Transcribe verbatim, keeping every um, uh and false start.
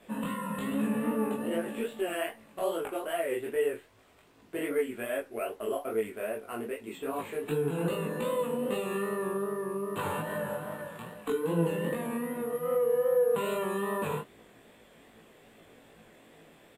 Yeah, just uh, all I've got there is a bit of bit of reverb, well, a lot of reverb and a bit of distortion.